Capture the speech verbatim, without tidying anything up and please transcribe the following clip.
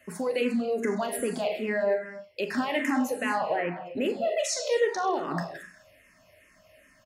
before they've moved or once they get here, it kind of comes about like, maybe we should get a dog.